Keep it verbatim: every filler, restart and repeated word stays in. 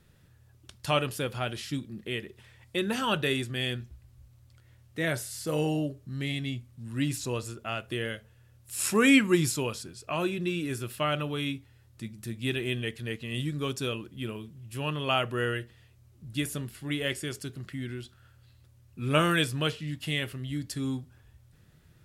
taught himself how to shoot and edit. And nowadays, man, there are so many resources out there, free resources. All you need is to find a way to, to get an internet connection. And you can go to, you know, join a library, get some free access to computers, learn as much as you can from YouTube.